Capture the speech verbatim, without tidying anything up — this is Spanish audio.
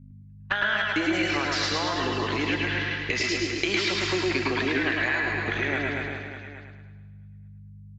Ah, tienes razón, lo corrieron. Es que eso fue que corrieron acá, lo corrieron.